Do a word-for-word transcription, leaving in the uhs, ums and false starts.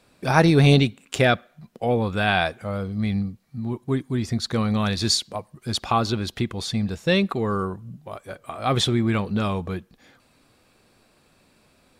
How do you handicap all of that? Uh, I mean, what, what do you think's going on? Is this as positive as people seem to think, or obviously we don't know, but